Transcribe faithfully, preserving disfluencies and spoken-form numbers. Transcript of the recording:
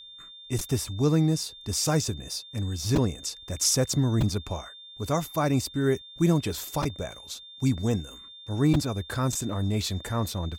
It's this willingness, decisiveness, and resilience that sets Marines apart. With our fighting spirit, we don't just fight battles, we win them. Marines are the constant our nation counts on to